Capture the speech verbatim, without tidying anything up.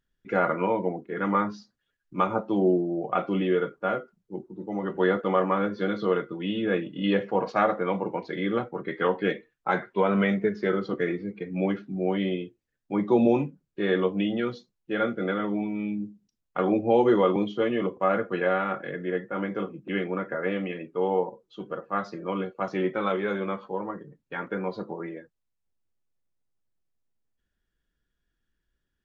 ¿no? Como que era más, más a tu, a tu libertad. Tú, tú como que podías tomar más decisiones sobre tu vida y, y esforzarte, ¿no? Por conseguirlas, porque creo que actualmente es cierto eso que dices, que es muy, muy, muy común que los niños quieran tener algún, algún hobby o algún sueño y los padres pues ya eh, directamente los inscriben en una academia y todo súper fácil, ¿no? Les facilitan la vida de una forma que, que antes no se podía.